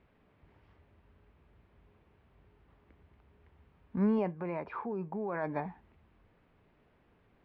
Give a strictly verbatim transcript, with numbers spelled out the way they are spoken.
нет блядь хуй города